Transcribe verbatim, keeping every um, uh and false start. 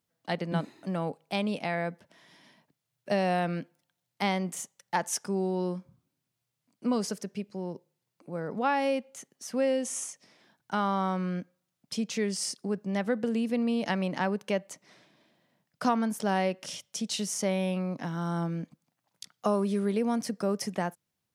I did not know any Arab. Um, and at school, most of the people were white, Swiss. Um, teachers would never believe in me. I mean, I would get comments like teachers saying, um, oh, you really want to go to that